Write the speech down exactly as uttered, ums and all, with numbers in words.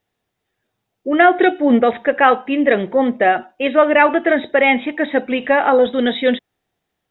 Un altre punt dels que cal tindre en compte és el grau de transparència que s'aplica a les donacions.